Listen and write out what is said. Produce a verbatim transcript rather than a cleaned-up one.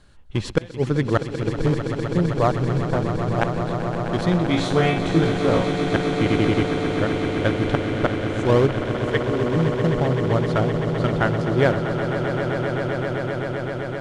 He stepped over the ground with a pin block in his back. He seemed to be swaying to and fro as the time flowed thickly, ping-pong to one side, sometimes to the other.